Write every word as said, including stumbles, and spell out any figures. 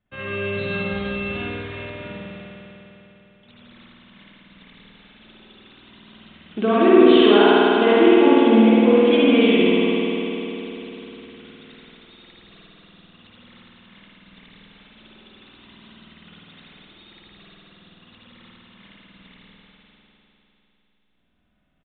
Dans le nichoir, la vie continue au fil des jours.